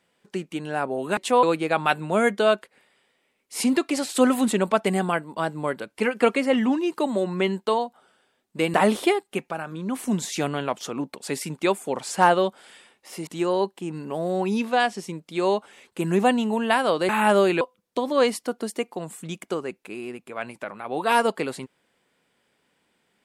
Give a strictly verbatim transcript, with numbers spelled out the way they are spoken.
y tiene el abogado, luego llega Matt Murdock. Siento que eso solo funcionó para tener a Matt Murdock. Creo, creo que es el único momento de nostalgia que para mí no funcionó en lo absoluto. Se sintió forzado, se sintió que no iba, se sintió que no iba a ningún lado. De lado y luego, todo esto, todo este conflicto de que, de que van a necesitar un abogado, que los